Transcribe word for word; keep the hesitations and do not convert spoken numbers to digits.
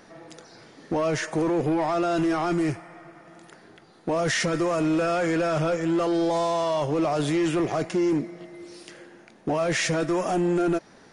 وأشكره على نعمه، وأشهد أن لا إله إلا الله العزيز الحكيم، وأشهد أن